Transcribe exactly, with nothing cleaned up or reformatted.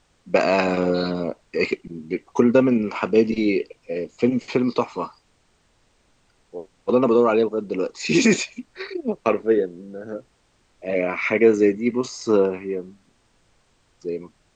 بقى كل ده من حبادي. آه، فيلم فيلم تحفة. والله انا بدور عليه لغاية دلوقتي. حرفيا. آه، حاجة زي دي، بص، آه، هي زي ما